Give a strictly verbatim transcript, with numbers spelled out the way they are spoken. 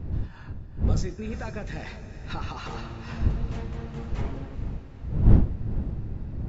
बस इतनी ही ताकत है। हा हा हा।